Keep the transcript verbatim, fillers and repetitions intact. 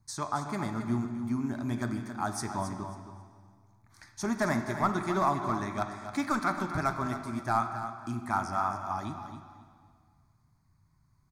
so anche meno di un, di un megabit al secondo. Solitamente quando chiedo a un collega che contratto per la connettività in casa hai?